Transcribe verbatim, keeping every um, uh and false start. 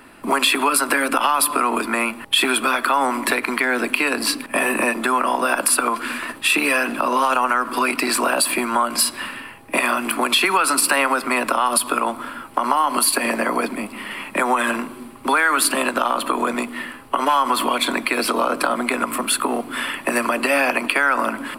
When she wasn't there at the hospital with me, she was back home taking care of the kids and, and doing all that. So she had a lot on her plate these last few months. And when she wasn't staying with me at the hospital, my mom was staying there with me. And when Blair was staying at the hospital with me, my mom was watching the kids a lot of the time and getting them from school. And then my dad and Carolyn